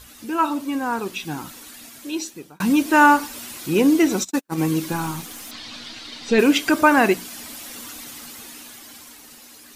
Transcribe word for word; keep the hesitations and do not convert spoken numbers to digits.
byla hodně náročná. Místy bahnitá, jindy zase kamenitá. Dceruška pana